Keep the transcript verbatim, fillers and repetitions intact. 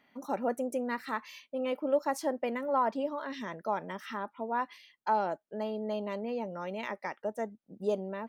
ต้องขอโทษจริง ๆ นะคะ ยังไงคุณลูกค้าเชิญไปนั่งรอที่ห้องอาหารก่อนนะคะ เพราะว่า เอ่อ ใน ในนั้นเนี่ย อย่างน้อยเนี่ยอากาศก็จะเย็นมาก